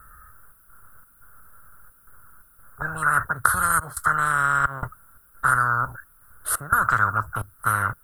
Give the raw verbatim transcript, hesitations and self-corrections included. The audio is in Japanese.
海はやっぱり綺麗でしたね。あの、シュノーケルを持って行って、